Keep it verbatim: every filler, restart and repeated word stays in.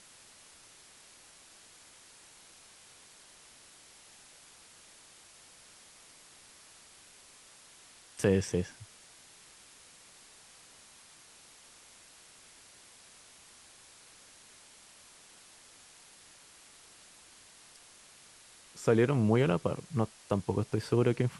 Sí, sí, sí. Salieron muy a la par. No, tampoco estoy seguro de quién